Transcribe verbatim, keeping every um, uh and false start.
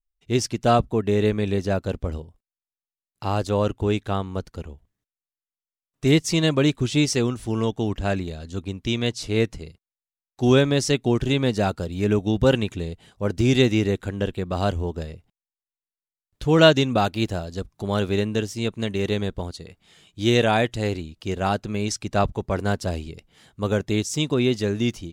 इस किताब को डेरे में ले जाकर पढ़ो। आज और कोई काम मत करो। तेजसी ने बड़ी खुशी से उन फूलों को उठा लिया जो गिनती में छह थे। कुएं में से कोठरी में जाकर ये लोग ऊपर निकले और धीरे धीरे खंडर के बाहर हो गए। थोड़ा दिन बाकी था जब कुंवर वीरेंद्र सिंह अपने डेरे में पहुंचे। ये राय ठहरी कि रात में इस किताब को पढ़ना चाहिए, मगर तेज सिंह को ये जल्दी थी